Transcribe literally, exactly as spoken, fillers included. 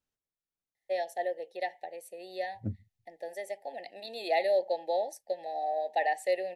Haz lo que quieras para ese día. Entonces es como un mini diálogo con vos, como para hacer un,